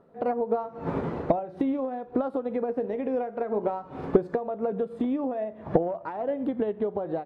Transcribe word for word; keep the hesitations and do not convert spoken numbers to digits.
attract होगा और सी you है प्लस होने की वजह से नेगेटिव अट्रैक्ट होगा, तो इसका मतलब जो सी यू है वो आयरन की प्लेट के ऊपर जा